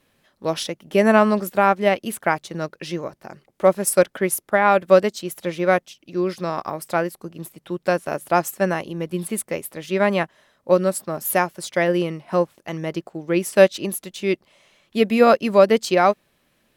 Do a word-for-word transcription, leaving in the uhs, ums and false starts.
lošeg generalnog zdravlja i skraćenog života. Profesor Chris Proud, vodeći istraživač Južno-Australijskog instituta za zdravstvena i medicinska istraživanja, odnosno South Australian Health and Medical Research Institute, je bio i vodeći autor